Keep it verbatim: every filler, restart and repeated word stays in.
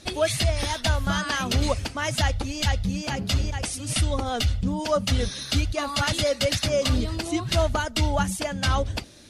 Você é dama na rua, mas aqui, aqui, aqui, aqui sussurrando no ouvido que quer fazer besteirinha. Se provar do arsenal,